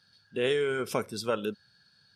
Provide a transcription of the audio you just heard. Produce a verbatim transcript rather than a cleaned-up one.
Det är ju faktiskt väldigt